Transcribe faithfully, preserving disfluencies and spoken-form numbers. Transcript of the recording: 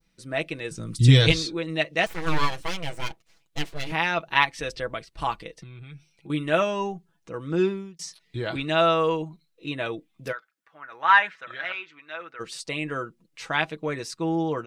mechanisms. To, yes. And when that, that's the real thing is that if we have access to everybody's pocket, mm-hmm. we know their moods. Yeah. We know, you know, their point of life, their yeah. age. We know their standard traffic way to school or